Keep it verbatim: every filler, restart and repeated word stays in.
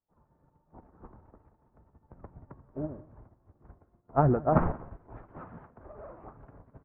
اهلا اهلا.